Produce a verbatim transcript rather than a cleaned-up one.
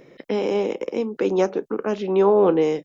è, è impegnato in una riunione.